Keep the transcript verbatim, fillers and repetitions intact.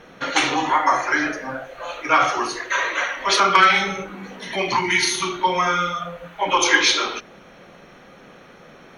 tudo vá para a frente, não é? E dar força. Mas também compromisso com, a, com todos os cristãos.